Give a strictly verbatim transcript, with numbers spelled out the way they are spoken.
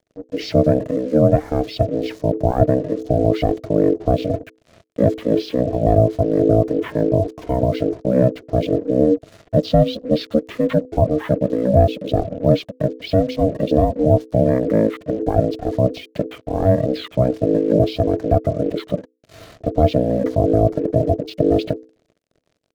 seven and zero and a half seconds for Blyden and foremost at Korean President. After receiving a letter from the American Chamber of Commerce and Korea to President Moon, it says the strategic partnership with the U S is at risk if Samsung is not more fully engaged in Biden's efforts to try and strengthen the U S semiconductor industry. The pressing need for America to build up its domestic